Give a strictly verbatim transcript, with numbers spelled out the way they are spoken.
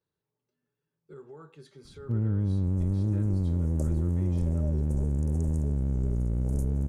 Their work as conservators extends to the preservation of